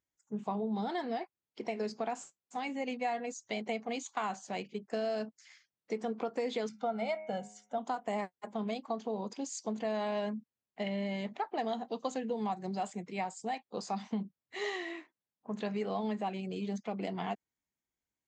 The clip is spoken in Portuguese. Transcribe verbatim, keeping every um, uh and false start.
em forma humana, né? Que tem dois corações, e ele viaja no es- tempo e no espaço. Aí fica tentando proteger os planetas, tanto a Terra também, contra outros, contra é, problemas, ou forças do mal, digamos assim, entre aspas, né? Ou só contra vilões, alienígenas, problemáticos.